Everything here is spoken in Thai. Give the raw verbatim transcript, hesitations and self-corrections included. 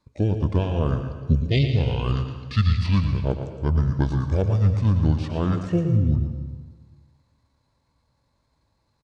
ก็จะได้กลุ่มเป้าหมายที่ดีขึ้นนะครับและมีประสิทธิภาพมากยิ่งขึ้นโดยใช้ข้อมูล